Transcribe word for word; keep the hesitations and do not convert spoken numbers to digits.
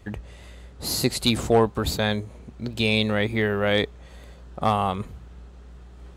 sixty-four percent gain right here, right? Um,